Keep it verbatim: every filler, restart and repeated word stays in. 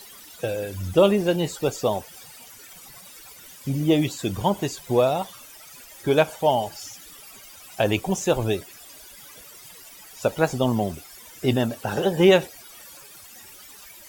Euh, dans les années soixante, il y a eu ce grand espoir que la France allait conserver sa place dans le monde et même ré